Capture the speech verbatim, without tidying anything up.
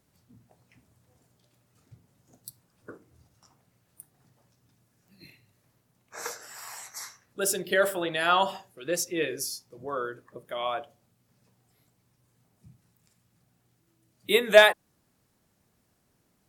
Listen carefully now, for this is the word of God. In that